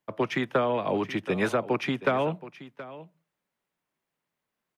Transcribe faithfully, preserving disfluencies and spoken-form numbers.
započítal a určité nezapočítal.